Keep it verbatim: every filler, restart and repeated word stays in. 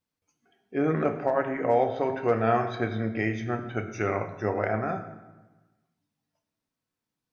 Isn't the party also to announce his engagement to jo- Joanna?